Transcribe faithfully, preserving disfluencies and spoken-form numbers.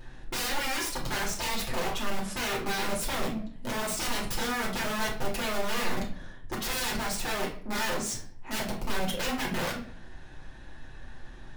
Mary used to play stagecoach on the float by the thing, and instead of Clara getting up and going around, the giant Australian Rose had to plunge overboard.